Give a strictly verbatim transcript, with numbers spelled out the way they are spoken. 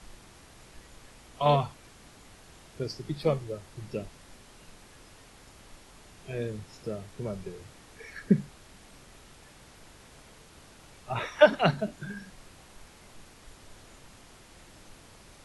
아, 베스트 비추합니다. 진짜. 예, 진짜. 그러면 안 돼요. 아,